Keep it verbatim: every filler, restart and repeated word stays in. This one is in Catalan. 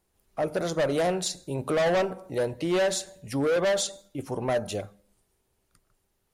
Altres variants inclouen llenties, jueves i formatge.